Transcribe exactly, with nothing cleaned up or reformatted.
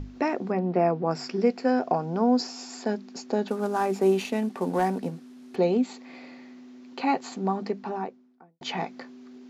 Back when there was little or no sterilization program in place, cats multiplied unchecked.